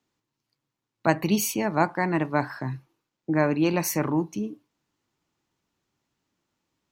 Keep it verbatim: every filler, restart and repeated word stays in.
Patricia Vaca Narvaja, Gabriela Cerruti,